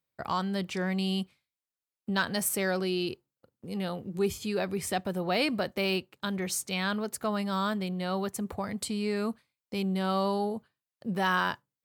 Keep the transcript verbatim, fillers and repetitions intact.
on the journey, not necessarily, you know, with you every step of the way, but they understand what's going on. They know what's important to you. They know that